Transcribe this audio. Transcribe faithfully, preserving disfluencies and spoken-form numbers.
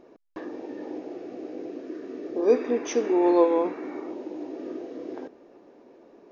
выключи голову